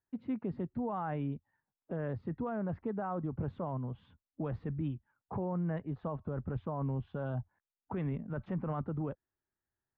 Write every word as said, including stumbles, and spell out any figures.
Dici che se tu hai, eh, se tu hai una scheda audio Presonus U S B con il software Presonus, eh, quindi la centonovantadue